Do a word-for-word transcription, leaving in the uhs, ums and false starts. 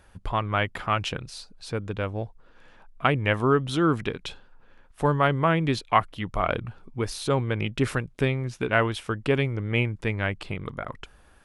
"Upon my conscience," said the devil, "I never observed it, for my mind is occupied with so many different things that I was forgetting the main thing I came about."